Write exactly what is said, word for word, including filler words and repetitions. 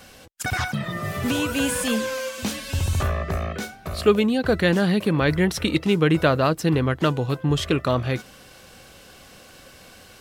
BBC. Slovenia का कहना है कि माइग्रेंट्स की इतनी बड़ी तादाद से निपटना बहुत मुश्किल काम है।